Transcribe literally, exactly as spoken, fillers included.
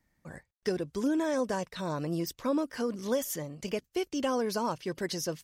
Go to Blue Nile dot com and use promo code LISTEN to get fifty dollars off your purchase of